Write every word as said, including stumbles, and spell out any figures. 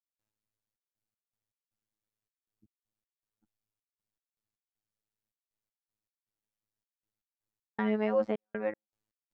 A mí me gustaría volver